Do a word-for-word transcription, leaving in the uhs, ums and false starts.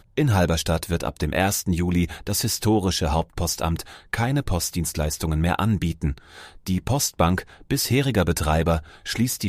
In Halberstadt wird ab dem ersten Juli das historische Hauptpostamt keine Postdienstleistungen mehr anbieten. Die Postbank, bisheriger Betreiber, schließt die